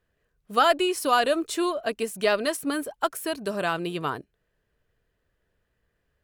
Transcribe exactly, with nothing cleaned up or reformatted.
وادی سوارم چھُ أکِس گٮ۪ونَس منٛز اکثر دہراونہٕ یِوان۔